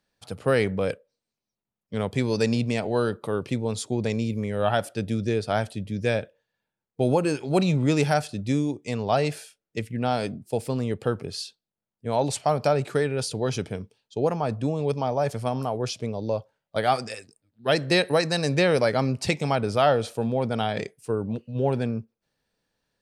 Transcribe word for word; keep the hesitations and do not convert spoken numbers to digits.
to pray, but you know, people, they need me at work, or people in school, they need me, or I have to do this, I have to do that. But what is, what do you really have to do in life if you're not fulfilling your purpose? You know, Allah subhanahu wa ta'ala created us to worship him. So what am I doing with my life if I'm not worshiping Allah? Like I, right there, right then and there, like I'm taking my desires for more than I, for more than